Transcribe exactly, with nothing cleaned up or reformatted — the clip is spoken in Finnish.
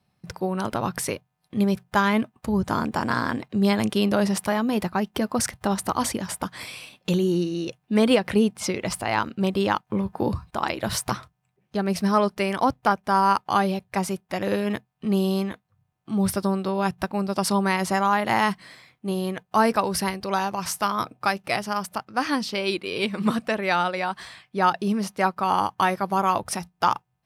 kuunneltavaksi. Nimittäin puhutaan tänään mielenkiintoisesta ja meitä kaikkia koskettavasta asiasta, eli mediakriittisyydestä ja medialukutaidosta. Ja miksi me haluttiin ottaa tämä aihe käsittelyyn, niin musta tuntuu, että kun tuota somea selailee, niin aika usein tulee vastaan kaikkea sellaista vähän shady materiaalia ja ihmiset jakaa aika varauksetta